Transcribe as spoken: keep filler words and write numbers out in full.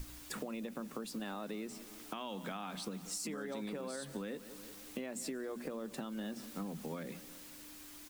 twenty different personalities. Oh gosh, like serial killer. Split? Yeah, serial killer Tumnus. Oh boy.